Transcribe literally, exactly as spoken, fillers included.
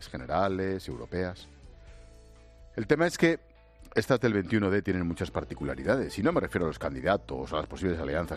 generales, europeas. El tema es que estas del veintiuno D tienen muchas particularidades, y no me refiero a los candidatos o a las posibles alianzas